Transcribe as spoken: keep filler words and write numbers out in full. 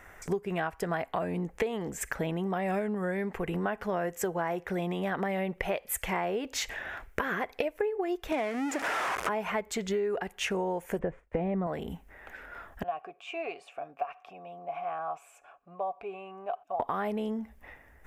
looking after my own things, cleaning my own room, putting my clothes away, cleaning out my own pet's cage. But every weekend I had to do a chore for the family. And I could choose from vacuuming the house, mopping or ironing.